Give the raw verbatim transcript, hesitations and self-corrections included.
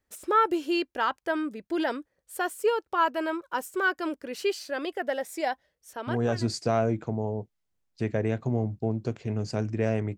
अस्माभिः प्राप्तं विपुलं सस्योत्पादनं अस्माकं कृषिश्रमिकदलस्य समर्पणम्. Muy asustada y como llegaría como un punto que no saldría de mi